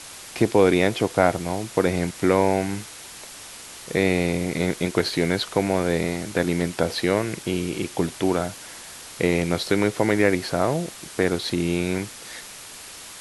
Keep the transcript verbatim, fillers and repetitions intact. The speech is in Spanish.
que podrían chocar, ¿no? Por ejemplo, eh, en, en cuestiones como de, de alimentación y, y cultura. Eh, no estoy muy familiarizado, pero sí